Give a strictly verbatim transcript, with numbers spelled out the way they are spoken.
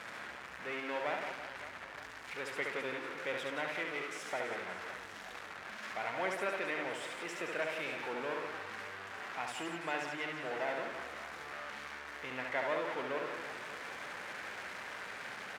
de innovar respecto del personaje de Spider-Man. Para muestra tenemos este traje en color azul más bien morado, en acabado color